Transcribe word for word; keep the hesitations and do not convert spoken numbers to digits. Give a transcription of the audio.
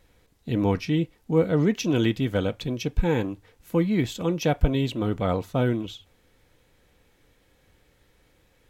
Emoji were originally developed in Japan for use on Japanese mobile phones.